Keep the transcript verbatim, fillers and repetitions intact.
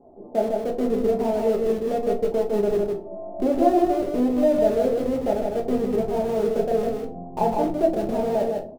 సరస్వతి విగ్రహాలను ఇంట్లో పెట్టుకోకూడదు. నిజానికి ఇంట్లో గణేశుడు సరస్వతి విగ్రహాల ఉంచటం అదృష్ట ప్రధాన